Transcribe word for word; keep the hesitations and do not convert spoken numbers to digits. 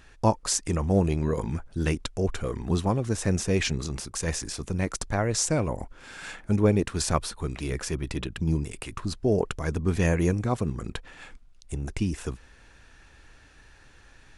Ox in a Morning Room, Late Autumn, was one of the sensations and successes of the next Paris Salon, and when it was subsequently exhibited at Munich it was bought by the Bavarian government. In the teeth of